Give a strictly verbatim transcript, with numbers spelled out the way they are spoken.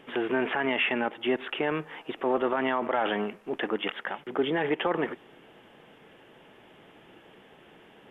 ze znęcania się nad dzieckiem i spowodowania obrażeń u tego dziecka. W godzinach wieczornych